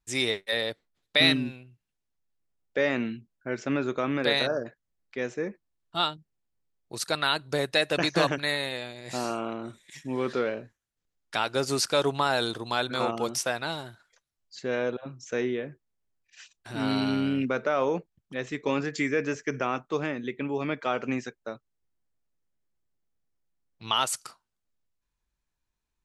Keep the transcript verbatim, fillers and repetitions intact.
जी है। पेन। हम्म। पेन हर समय जुकाम में रहता पेन। है, कैसे? हाँ, उसका नाक बहता है तभी तो अपने हाँ, वो तो है। कागज उसका रुमाल, रुमाल में वो हाँ, पहुंचता है ना। चलो सही है। हम्म, हाँ। बताओ, ऐसी कौन सी चीज है जिसके दांत तो हैं लेकिन वो हमें काट नहीं सकता? मास्क।